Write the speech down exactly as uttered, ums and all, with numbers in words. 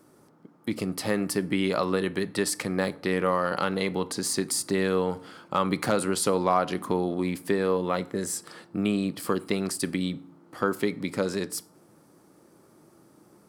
we can tend to be a little bit disconnected or unable to sit still um, because we're so logical. We feel like this need for things to be perfect because it's